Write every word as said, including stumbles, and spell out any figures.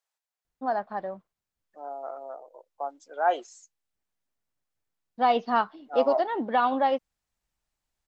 वाला खा रहे हो? अ, कौन सा राइस? राइस, हाँ। एक होता है ना ब्राउन राइस,